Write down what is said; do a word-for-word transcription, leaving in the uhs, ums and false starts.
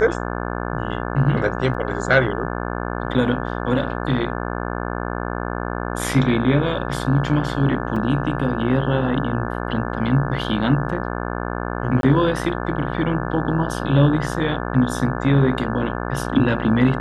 haces y uh-huh. con el tiempo necesario, ¿no? Claro, ahora, eh, si la Ilíada es mucho más sobre política, guerra y enfrentamientos gigantes, uh-huh. debo decir que prefiero un poco más la Odisea en el sentido de que, bueno, es la primera historia